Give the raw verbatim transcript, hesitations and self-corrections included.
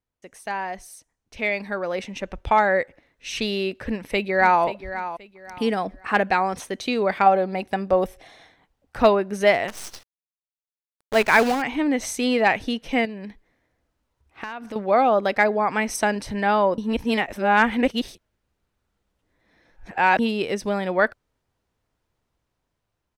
success, tearing her relationship apart, she couldn't figure out, figure out, figure out, you know, how to balance the two or how to make them both coexist. Like, I want him to see that he can have the world. Like, I want my son to know uh, he is willing to work.